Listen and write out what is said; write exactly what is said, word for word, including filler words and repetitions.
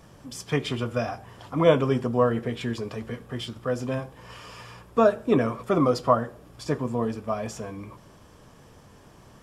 pictures of that. I'm going to delete the blurry pictures and take pictures of the president. But, you know, for the most part, stick with Lori's advice and